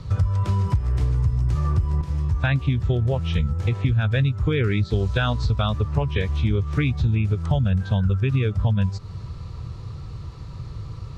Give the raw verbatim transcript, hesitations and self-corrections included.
Thank you for watching. If you have any queries or doubts about the project, you are free to leave a comment on the video comments.